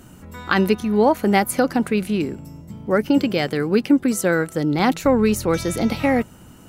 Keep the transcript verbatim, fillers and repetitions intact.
I'm Vicki Wolf, and that's Hill Country View. Working together, we can preserve the natural resources and heritage